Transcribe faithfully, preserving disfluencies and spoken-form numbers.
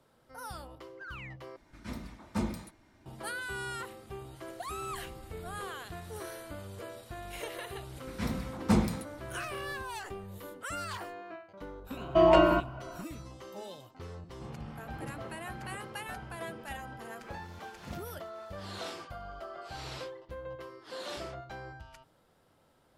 Oh. Ah! Ah! Ah!